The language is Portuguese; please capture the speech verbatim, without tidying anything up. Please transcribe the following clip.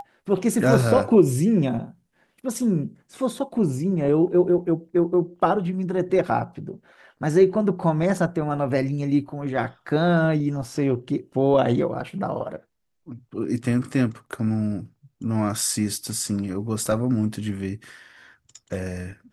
Porque se for só Aham. cozinha, tipo assim, se for só cozinha, eu, eu, eu, eu, eu, eu paro de me entreter rápido. Mas aí quando começa a ter uma novelinha ali com o Jacquin e não sei o quê, pô, aí eu acho da hora. E tem um tempo que eu não, não assisto, assim. Eu gostava muito de ver.